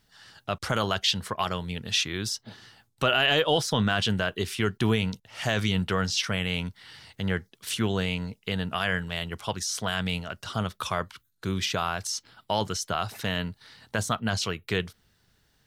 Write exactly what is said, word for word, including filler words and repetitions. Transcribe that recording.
a predilection for autoimmune issues. But I, I also imagine that if you're doing heavy endurance training and you're fueling in an Ironman, you're probably slamming a ton of carb goo shots, all the stuff, and that's not necessarily good.